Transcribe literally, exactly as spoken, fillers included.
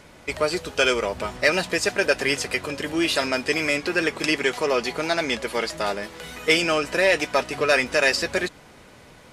di quasi tutta l'Europa. È una specie predatrice che contribuisce al mantenimento dell'equilibrio ecologico nell'ambiente forestale e inoltre è di particolare interesse per il